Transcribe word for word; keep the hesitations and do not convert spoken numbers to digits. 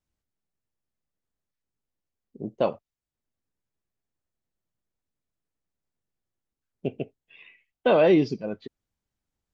Então, não, é isso, cara.